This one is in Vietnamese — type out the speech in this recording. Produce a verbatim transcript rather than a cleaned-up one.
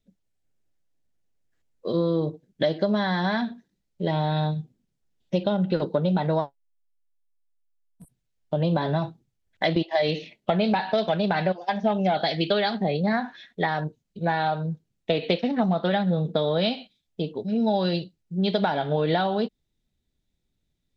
Ừ, đấy cơ mà á, là thế con kiểu có nên bán đồ, có nên bán không? Tại vì thấy có nên bạn tôi có nên bán đồ ăn không nhờ, tại vì tôi đang thấy nhá, là là cái cái khách hàng mà tôi đang hướng tới ấy, thì cũng ngồi như tôi bảo là ngồi lâu ấy,